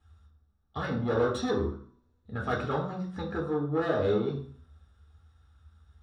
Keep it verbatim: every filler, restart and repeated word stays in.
I'm yellow too, and if I could only think of a way...